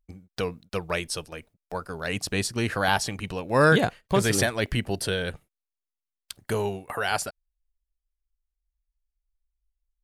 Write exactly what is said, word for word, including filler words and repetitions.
the the rights of like worker rights, basically harassing people at work. Yeah, because they sent like people to go harass them.